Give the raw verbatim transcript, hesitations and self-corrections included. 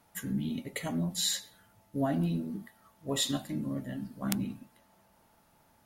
For me, a camel's whinnying was nothing more than whinnying.